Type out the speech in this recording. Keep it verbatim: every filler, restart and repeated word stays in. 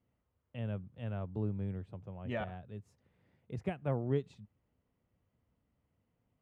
and a and a Blue Moon or something like yeah. that. It's it's got the rich